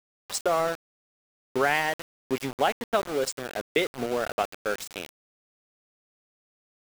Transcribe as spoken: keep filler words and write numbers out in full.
Star, Brad, would you like to tell the listener a bit more about the first hand?